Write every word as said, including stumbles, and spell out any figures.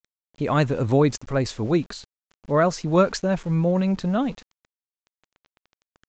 He either avoids the place for weeks, or else he works there from morning to night.